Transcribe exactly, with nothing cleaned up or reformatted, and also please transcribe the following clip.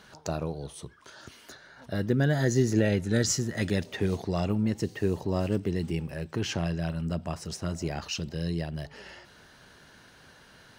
olsun. Deməli, əziz izləyicilər, siz əgər toyuqları, ümumiyyətlə toyuqları belə deyim, qış aylarında basırsanız yaxşıdır. Yəni